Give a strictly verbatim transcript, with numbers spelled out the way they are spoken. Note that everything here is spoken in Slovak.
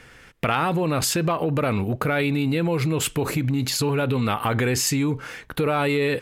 Právo na sebaobranu Ukrajiny nemožno spochybniť s ohľadom na agresiu, ktorá je